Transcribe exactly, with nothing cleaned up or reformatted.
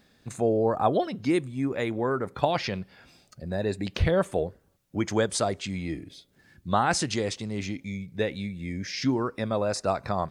For I want to give you a word of caution, and that is be careful which website you use. My suggestion is you, you, that you use sure M L S dot com.